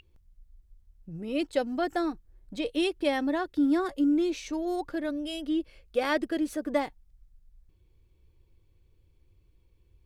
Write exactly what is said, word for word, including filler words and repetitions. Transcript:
में चंभत आं जे एह् कैमरा कि'यां इन्ने शोख रंगें गी कैद करी सकदा ऐ!